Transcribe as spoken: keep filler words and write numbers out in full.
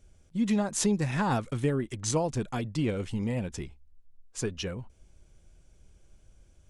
"You do not seem to have a very exalted idea of humanity," said Joe.